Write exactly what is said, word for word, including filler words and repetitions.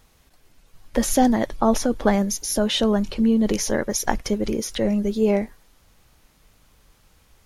The Senate also plans social and community service activities during the year.